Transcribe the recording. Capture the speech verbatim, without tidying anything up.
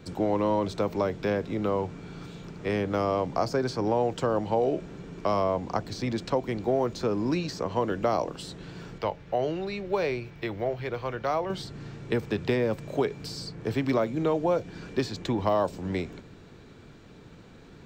going on and stuff like that, you know. And um, I say this a long-term hold. Um, I can see this token going to at least one hundred dollars. The only way it won't hit one hundred dollars if the dev quits. If he be like, you know what, this is too hard for me.